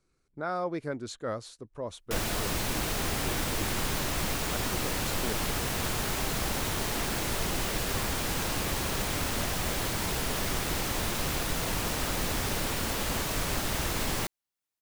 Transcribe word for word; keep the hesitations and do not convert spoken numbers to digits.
Now we can discuss the prospects